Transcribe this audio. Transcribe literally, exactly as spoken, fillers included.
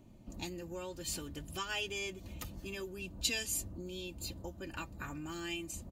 and the world is so divided. You know, we just need to open up our minds